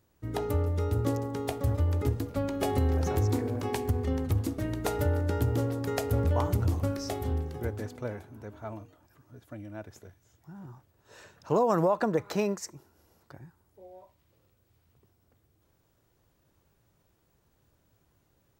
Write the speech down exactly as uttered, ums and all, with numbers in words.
That sounds good. Bongos. The great bass player, Dave Howland, from the United States. Wow. Hello and welcome to King's. Okay.